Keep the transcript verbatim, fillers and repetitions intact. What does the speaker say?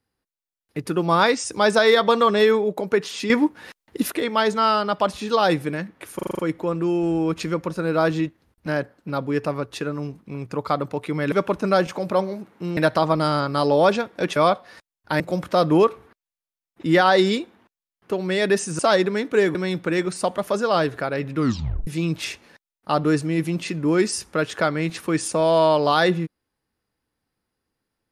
e tudo mais, mas aí abandonei o, o competitivo e fiquei mais na, na parte de live, né? Que foi quando eu tive a oportunidade, né? Nabuya tava tirando um, um trocado um pouquinho melhor. Tive a oportunidade de comprar um, um ainda tava na, na loja, eu tinha aí um computador, e aí tomei a decisão de sair do meu emprego, meu emprego só pra fazer live, cara. Aí de dois mil e vinte a dois mil e vinte e dois, praticamente foi só live.